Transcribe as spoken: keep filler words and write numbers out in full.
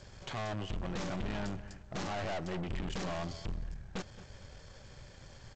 toms when they come in. A hi-hat may be too strong.